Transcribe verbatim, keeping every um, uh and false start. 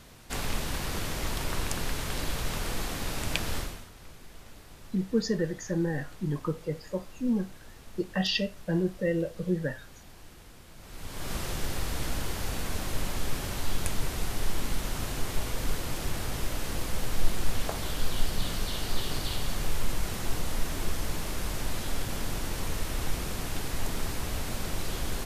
Il possède avec sa mère une coquette fortune et achète un hôtel rue Verte.